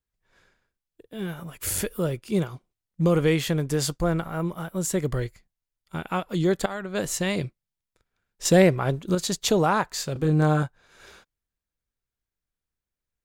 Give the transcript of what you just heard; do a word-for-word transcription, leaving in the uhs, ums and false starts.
uh, like like you know, motivation and discipline. I'm I, let's take a break. I, I, you're tired of it? Same, same. I let's just chillax. I've been uh,